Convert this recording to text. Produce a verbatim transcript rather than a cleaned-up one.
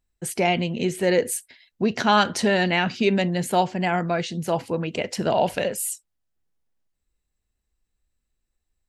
understanding is that it's we can't turn our humanness off and our emotions off when we get to the office.